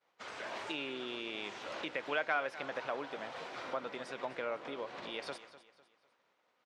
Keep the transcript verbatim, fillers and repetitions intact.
Y, y te cura cada vez que metes la ultimate, cuando tienes el Conqueror activo. Y eso es